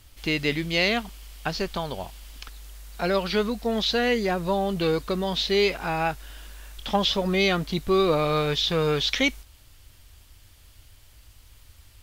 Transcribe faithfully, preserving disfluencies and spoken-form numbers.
des lumières à cet endroit. Alors je vous conseille, avant de commencer à transformer un petit peu euh, ce script,